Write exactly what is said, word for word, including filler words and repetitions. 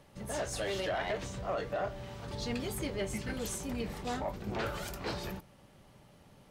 It's That's nice really jackets. Nice. I like that. J'aime bien ces vestes-là aussi des fois.